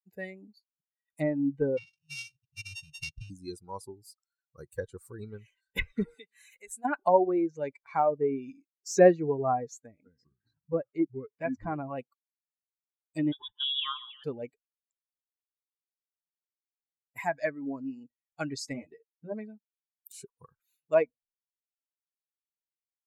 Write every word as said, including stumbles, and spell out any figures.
things, and the easiest muscles, like Catcher Freeman. It's not always like how they sexualize things, but it what, that's kind of like an to like have everyone understand it. Does that make sense? Sure. Like